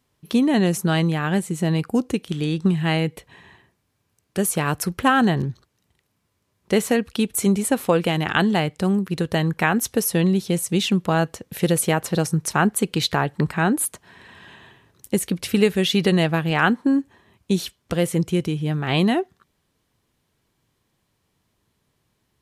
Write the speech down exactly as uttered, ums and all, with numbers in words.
Beginn eines neuen Jahres ist eine gute Gelegenheit, das Jahr zu planen. Deshalb gibt es in dieser Folge eine Anleitung, wie du dein ganz persönliches Vision Board für das Jahr zwanzig zwanzig gestalten kannst. Es gibt viele verschiedene Varianten. Ich präsentiere dir hier meine.